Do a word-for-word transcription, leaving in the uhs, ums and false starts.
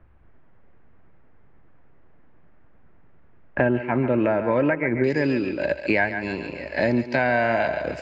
الحمد لله. بقول لك يا كبير ال... يعني انت